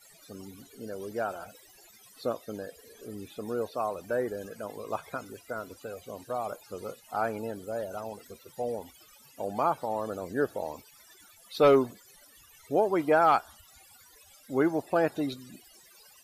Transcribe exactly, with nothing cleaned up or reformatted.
some, you know, we got a something that some real solid data, and it don't look like I'm just trying to sell some product, because I ain't into that. I want it to perform on my farm and on your farm. So what we got, we will plant these